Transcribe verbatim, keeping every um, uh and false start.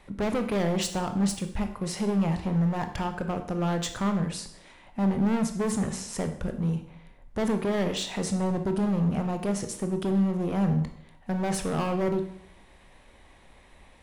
Brother Gerrish thought Mister Peck was hitting at him in that talk about the large commerce, and it means business, said Putney. Brother Gerrish has known the beginning, and I guess it's the beginning of the end, unless we're all ready